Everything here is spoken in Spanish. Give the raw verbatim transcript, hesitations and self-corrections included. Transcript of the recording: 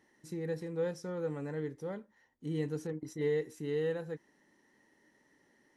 seguir haciendo eso de manera virtual y entonces si, si él hace